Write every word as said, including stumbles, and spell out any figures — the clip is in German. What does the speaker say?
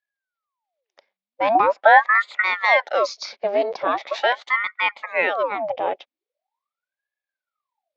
Wenn das Buch nichts mehr wert ist, gewinnen Tauschgeschäfte mit netten Währungen an Bedeutung.